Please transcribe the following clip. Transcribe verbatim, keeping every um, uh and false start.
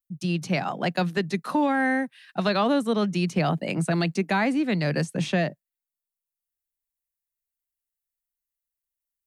detail, like of the decor, of like all those little detail things. I'm like, did guys even notice the shit?